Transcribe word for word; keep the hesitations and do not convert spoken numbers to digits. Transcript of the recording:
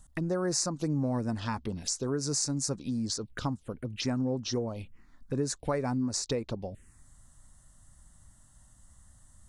And there is something more than happiness. There is a sense of ease, of comfort, of general joy that is quite unmistakable.